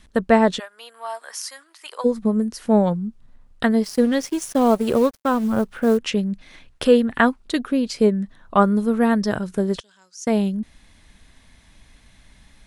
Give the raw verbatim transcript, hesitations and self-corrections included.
The badger meanwhile assumed the old woman's form, and as soon as he saw the old farmer approaching, came out to greet him on the veranda of the little house, saying,